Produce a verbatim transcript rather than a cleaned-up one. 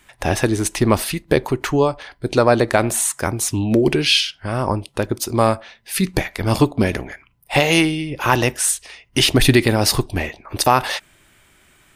Da ist ja dieses Thema Feedback-Kultur mittlerweile ganz, ganz modisch, ja, und da gibt's immer Feedback, immer Rückmeldungen. Hey, Alex, ich möchte dir gerne was rückmelden. Und zwar,